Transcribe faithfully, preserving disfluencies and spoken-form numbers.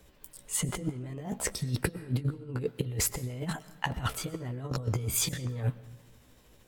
C'étaient des manates qui, comme le dugong et le stellaire, appartiennent à l'ordre des Siréniens.